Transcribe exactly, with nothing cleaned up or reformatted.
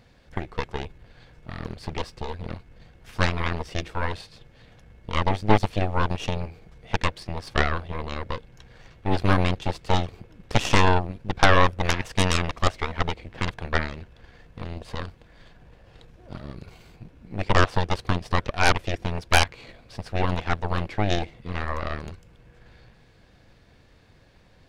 pretty quickly. Um, so just to, you know, flying around the Siege Forest. Yeah, there's, there's a few World Machine hiccups in this file here and there, but it was more meant just to, to show the power of the masking and the clustering, how they could kind of combine. And so, um, we could also at this point start to add a few things back, since we only have the one tree in our, um,